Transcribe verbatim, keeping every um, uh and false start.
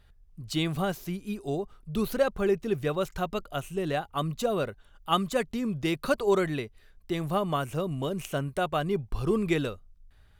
जेव्हा सी.ई.ओ. दुसऱ्या फळीतील व्यवस्थापक असलेल्या आमच्यावर आमच्या टीमदेखत ओरडले तेव्हा माझं मन संतापानी भरून गेलं.